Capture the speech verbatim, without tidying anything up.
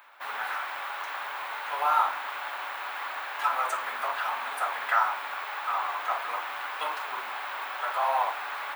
นะครับเพราะว่าทางเราจำเป็นต้องทำเนื่องจากเป็นการปรับลดต้นทุนแล้วก็